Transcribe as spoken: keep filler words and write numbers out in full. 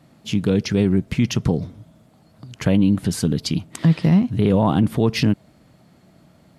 you go to a reputable training facility. Okay. There are unfortunately